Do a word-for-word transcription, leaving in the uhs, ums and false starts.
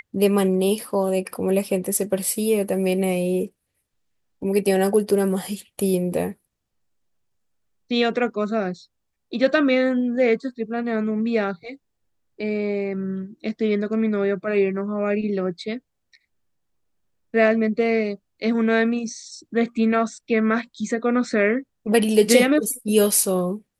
de manejo, de cómo la gente se percibe también ahí, como que tiene una cultura más distinta. Sí, otra cosa es. Y yo también, de hecho, estoy planeando un viaje. Em, estoy viendo con mi novio para irnos a Bariloche. Realmente es uno de mis destinos que más quise conocer. Yo Bariloche ya es me, precioso.